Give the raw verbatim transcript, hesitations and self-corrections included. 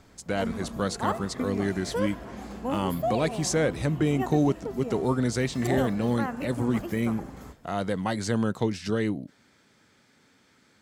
that in his press conference earlier this week. Um, but like he said, him being cool with with the organization here and knowing everything uh, that Mike Zimmer and Coach Dre